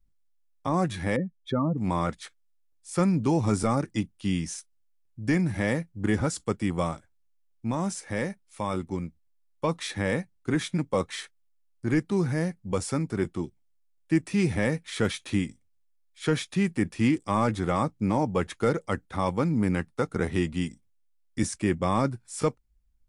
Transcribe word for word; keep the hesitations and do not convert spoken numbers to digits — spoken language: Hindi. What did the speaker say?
आज है चार मार्च सन दो हजार इक्कीस। दिन है बृहस्पतिवार। मास है फाल्गुन। पक्ष है कृष्ण पक्ष। ऋतु है बसंत ऋतु। तिथि है षष्ठी। षष्ठी तिथि आज रात नौ बजकर अट्ठावन मिनट तक रहेगी। इसके बाद सब